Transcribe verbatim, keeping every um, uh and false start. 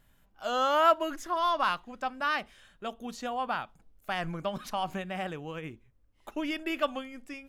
เออมึงชอบอ่ะกูจำได้แล้วกูเชื่อว่าแบบแฟนมึงต้องชอบแน่ๆเลยเว้ยกูยินดีกับมึงจริง